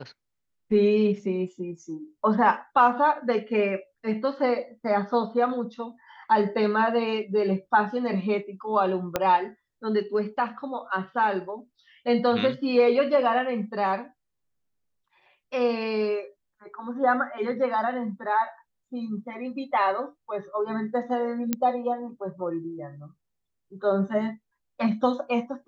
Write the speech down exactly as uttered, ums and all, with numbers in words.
Sí, sí, sí, sí. O sea, pasa de que esto se, se asocia mucho al tema de, del espacio energético o al umbral, donde tú estás como a salvo. Entonces, Ujú. si ellos llegaran a entrar, eh, ¿cómo se llama? Ellos llegaran a entrar sin ser invitados, pues obviamente se debilitarían y pues morirían, ¿no? Entonces, estos, estos